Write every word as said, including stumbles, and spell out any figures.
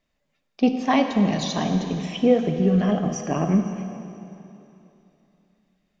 Die Zeitung erscheint in vier Regionalausgaben.